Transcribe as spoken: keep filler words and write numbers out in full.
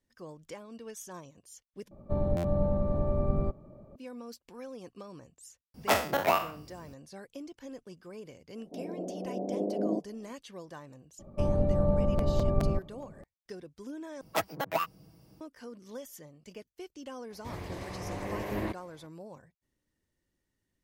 down to a science with your most brilliant moments. Their lab-grown diamonds are independently graded and guaranteed identical to natural diamonds, and they're ready to ship to your door. Go to Blue Nile. Code LISTEN to get fifty dollars off when purchasing five hundred dollars or more.